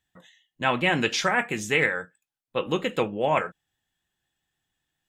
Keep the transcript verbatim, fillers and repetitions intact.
Now again, the track is there, but look at the water.